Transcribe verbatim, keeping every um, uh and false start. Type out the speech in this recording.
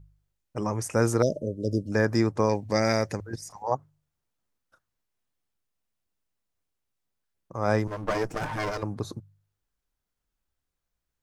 القميص الأزرق وبلادي بلادي وطب بقى تمارين الصباح. وأيمن بقى يطلع حاجة قلم بص.